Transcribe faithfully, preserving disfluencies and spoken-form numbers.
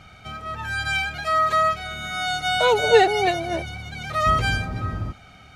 Affet beni.